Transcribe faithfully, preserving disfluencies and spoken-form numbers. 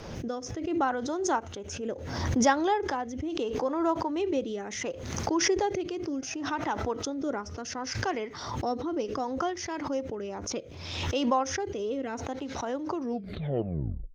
দশ থেকে বারো জন যাত্রী ছিল। জানলার কাঁচ ভেঙে কোনো রকমে বেরিয়ে আসে। কুশিতা থেকে তুলসীহাটা পর্যন্ত রাস্তা সংস্কারের অভাবে কঙ্কালসার হয়ে পড়ে আছে। এই বর্ষাতে রাস্তাটি ভয়ঙ্কর রূপ ধারণ